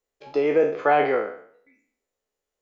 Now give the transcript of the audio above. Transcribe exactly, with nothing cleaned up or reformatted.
David Prager.